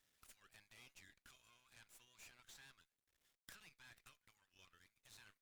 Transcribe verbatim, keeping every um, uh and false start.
for endangered coho and full Chinook salmon. Cutting back outdoor watering is an